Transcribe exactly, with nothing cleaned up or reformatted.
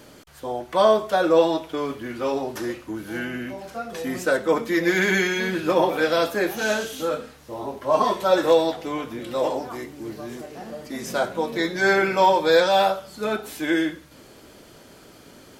Son pantalon tout du long décousu, si ça continue, on verra ses fesses. Son pantalon tout du long décousu, si ça continue, on verra ce dessus.